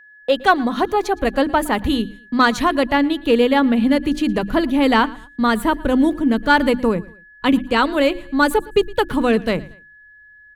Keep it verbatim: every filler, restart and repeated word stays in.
एका महत्त्वाच्या प्रकल्पासाठी माझ्या गटांनी केलेल्या मेहनतीची दखल घ्यायला माझा प्रमुख नकार देतोय आणि त्यामुळे माझं पित्त खवळतंय.